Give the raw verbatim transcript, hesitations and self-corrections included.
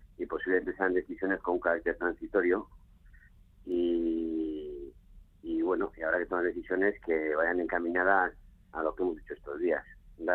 y posiblemente sean decisiones con carácter transitorio y, y bueno, y habrá que tomar decisiones que vayan encaminadas a lo que hemos dicho estos días.